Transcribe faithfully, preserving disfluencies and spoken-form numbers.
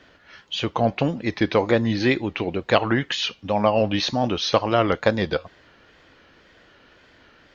Ce canton était organisé autour de Carlux dans l'arrondissement de Sarlat-la-Canéda.